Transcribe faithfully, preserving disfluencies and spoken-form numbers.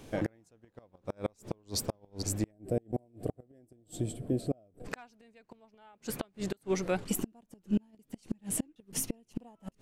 granica wiekowa. Teraz to już zostało zdjęte i mam trochę więcej niż trzydzieści pięć lat. W każdym wieku można przystąpić do służby. Jestem bardzo dumna, jesteśmy razem, żeby wspierać brata.